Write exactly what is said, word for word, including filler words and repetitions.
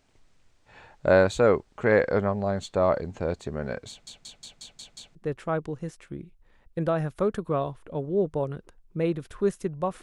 Uh, so, create an online start in thirty minutes. Their tribal history, and I have photographed a war bonnet made of twisted buffalo.